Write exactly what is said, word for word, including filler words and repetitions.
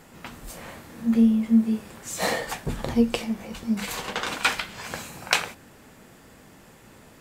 These and these. I like everything.